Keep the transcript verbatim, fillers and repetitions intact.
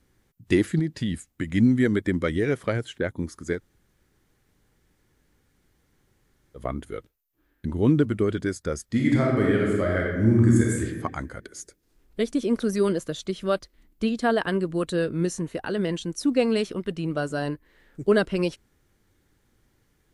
Definitiv. Beginnen wir mit dem Barrierefreiheitsstärkungsgesetz, das verwandt wird. Im Grunde bedeutet es, dass digitale Barrierefreiheit nun gesetzlich verankert ist. Richtig, Inklusion ist das Stichwort. Digitale Angebote müssen für alle Menschen zugänglich und bedienbar sein, unabhängig